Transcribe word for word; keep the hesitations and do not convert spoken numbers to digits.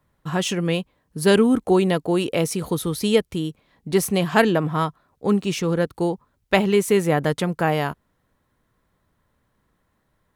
حشر میں ضرور کوئی نہ کوئی ایسی خصوصیت تھی جس نے ہر لمحہ ان کی شہرت کو پہلے سے زیادہ چمکایا۔